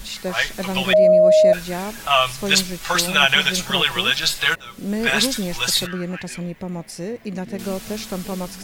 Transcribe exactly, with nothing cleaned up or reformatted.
też Ewangelię miłosierdzia w swoim życiu, na każdym kroku. My również potrzebujemy czasami pomocy i dlatego też tą pomoc